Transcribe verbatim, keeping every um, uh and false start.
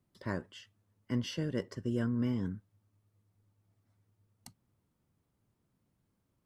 pouch and showed it to the young man.